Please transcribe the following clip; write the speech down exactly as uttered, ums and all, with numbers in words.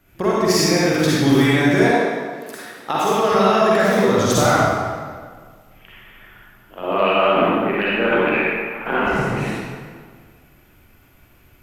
πρώτη συνέντευξη που δίνετε, αυτό το αναλάβετε καθόλου, σωστά?